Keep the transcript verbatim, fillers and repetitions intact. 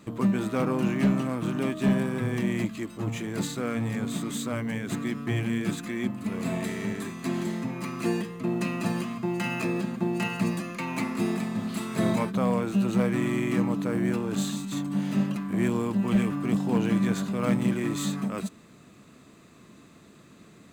По бездорожью на взлете и кипучие сани с усами скрипели и скрипнули. Моталась до зари, мотовилость. Вилы были в прихожей, где схоронились от